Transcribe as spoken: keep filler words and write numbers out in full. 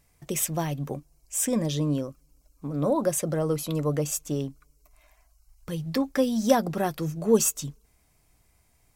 Ты свадьбу, сына женил. Много собралось у него гостей. Пойду-ка и я к брату в гости.